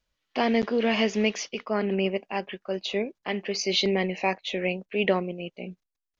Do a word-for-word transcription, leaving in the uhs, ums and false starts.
Tanagura has mixed economy with agriculture and precision manufacturing predominating.